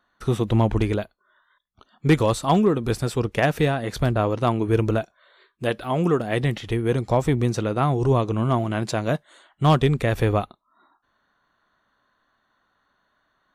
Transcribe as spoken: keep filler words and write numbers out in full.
சுத்தமாக பிடிக்கல. பிகாஸ் அவங்களோட பிஸ்னஸ் ஒரு கேஃபேயாக எக்ஸ்பேண்ட் ஆகிறது அவங்க விரும்பலை. தட் அவங்களோட ஐடென்டிட்டி வெறும் காஃபி பீன்ஸில் தான் உருவாகணும்னு அவங்க நினச்சாங்க, நாட் இன் கேஃபேவா.